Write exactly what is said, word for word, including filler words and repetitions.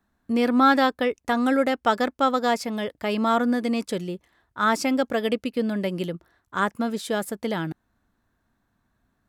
നിർമാതാക്കൾ തങ്ങളുടെ പകർപ്പവകാശങ്ങൾ കൈമാറുന്നതിനെച്ചൊല്ലി ആശങ്ക പ്രകടിപ്പിക്കുന്നുണ്ടെങ്കിലും ആത്മവിശ്വാസത്തിലാണ്